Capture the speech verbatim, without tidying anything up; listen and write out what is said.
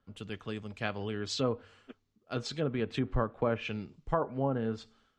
to the Cleveland Cavaliers. So it's going to be a two-part question. Part one is,